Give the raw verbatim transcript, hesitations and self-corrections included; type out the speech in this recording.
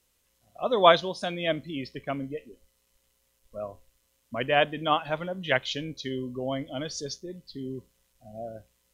Otherwise, we'll send the M Ps to come and get you. Well, my dad did not have an objection to going unassisted to uh,